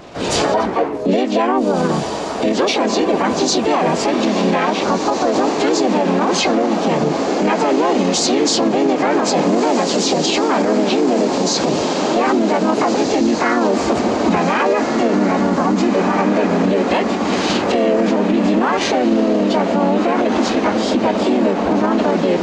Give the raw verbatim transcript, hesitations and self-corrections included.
Les Vialembourgeois. Ils ont choisi de participer à la fête du village en proposant deux événements sur le week-end. Natalia et Lucille sont bénévoles dans cette nouvelle association à l'origine de l'épicerie. Hier, nous avons fabriqué du pain au banal et nous l'avons vendu devant la nouvelle bibliothèque. Et aujourd'hui, dimanche, nous avons ouvert l'épicerie participative pour vendre des